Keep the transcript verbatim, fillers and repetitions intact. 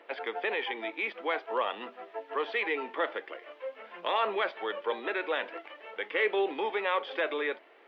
task of finishing the east-west run proceeding perfectly. On westward from mid-Atlantic, the cable moving out steadily at